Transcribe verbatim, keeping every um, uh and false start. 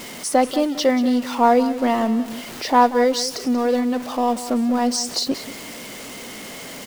Second journey, Hari Ram traversed northern Nepal from west to